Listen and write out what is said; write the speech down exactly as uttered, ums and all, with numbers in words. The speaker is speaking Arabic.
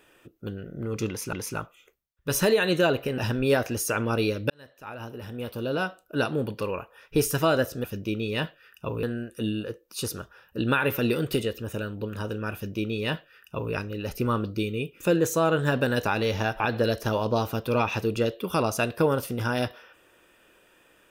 من وجود الإسلام الإسلام. بس هل يعني ذلك أن أهميات الاستعمارية بنت على هذه الأهميات ولا لا؟ لا، مو بالضرورة. هي استفادت من الدينية أو من شو اسمه المعرفة اللي أنتجت مثلا ضمن هذه المعرفة الدينية أو يعني الاهتمام الديني، فاللي صار إنها بنت عليها، عدلتها وأضافت وراحت وجت وخلاص، يعني كونت في النهاية